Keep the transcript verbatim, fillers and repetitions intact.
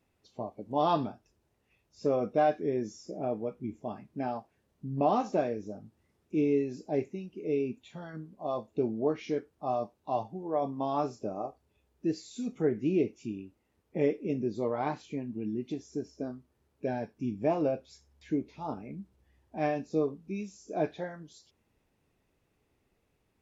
Prophet Muhammad. So that is uh, what we find. Now, Mazdaism is, I think, a term of the worship of Ahura Mazda, the super deity in the Zoroastrian religious system that develops through time. And so these uh, terms